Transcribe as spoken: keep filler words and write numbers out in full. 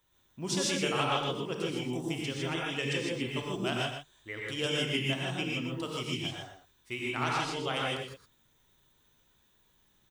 مشددا على ضرورة وقوف الجميع إلى جانب الحكومة للقيام بالمهام المنوطة بها في إنعاش الوضع العام.